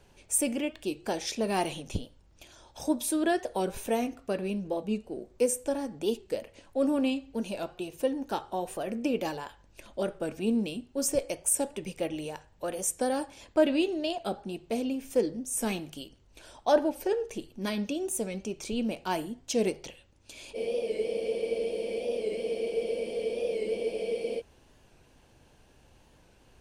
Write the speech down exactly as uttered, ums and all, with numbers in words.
Cigarette की कश लगा रही थीं। खूबसूरत और फ्रैंक परवीन बॉबी को इस तरह देखकर उन्होंने उन्हें अपनी फिल्म का ऑफर दे डाला और परवीन ने उसे एक्सेप्ट भी कर लिया और इस तरह परवीन ने अपनी पहली फिल्म साइन की और वो फिल्म थी उन्नीस सौ तिहत्तर में आई चरित्र।